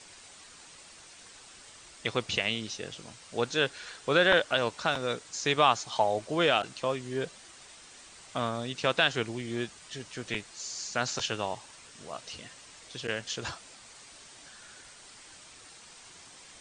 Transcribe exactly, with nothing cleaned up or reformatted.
也会便宜一些，是吗？我这我在这，哎呦，看个 C bus 好贵啊，一条鱼，嗯，一条淡水鲈鱼就就得三四十刀，我天，这是人吃的。